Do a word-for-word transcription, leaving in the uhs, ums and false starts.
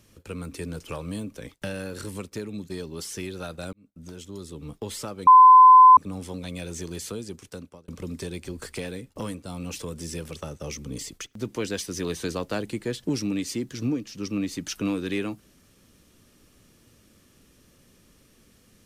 para manter naturalmente, a reverter o modelo, a sair da ADAM, das duas uma. Ou sabem que não vão ganhar as eleições e, portanto, podem prometer aquilo que querem, ou então não estão a dizer a verdade aos municípios. Depois destas eleições autárquicas, os municípios, muitos dos municípios que não aderiram,